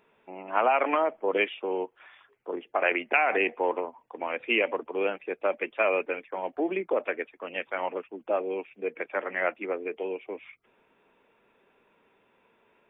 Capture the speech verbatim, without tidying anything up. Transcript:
alarma, por eso, pois para evitar e por, como decía, por prudencia está pechada a atención ao público ata que se coñezan os resultados de P C R negativas de todos os